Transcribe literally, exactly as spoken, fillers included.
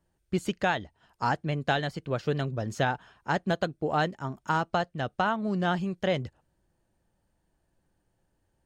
pisikal at mental na sitwasyon ng bansa at natagpuan ang apat na pangunahing trend